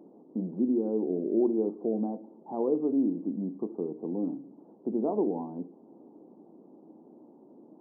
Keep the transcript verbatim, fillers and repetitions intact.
in video or audio format, however it is that you prefer to learn. Because otherwise,